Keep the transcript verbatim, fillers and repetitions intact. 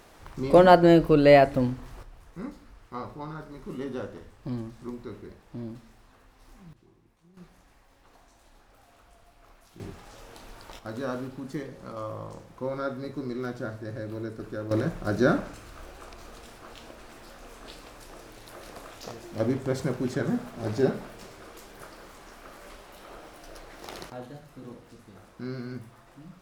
कौन आदमी को ले आया तुम? हाँ, कौन आदमी को ले जाते रूम तक पे। आजा अभी पूछे कौन आदमी को मिलना चाहते हैं, बोले तो क्या बोले? आजा अभी प्रश्न पूछे ना, आजा आजा हम्म